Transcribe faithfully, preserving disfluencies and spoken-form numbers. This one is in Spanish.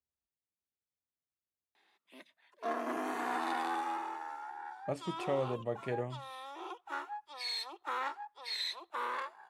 ¿Has escuchado del vaquero?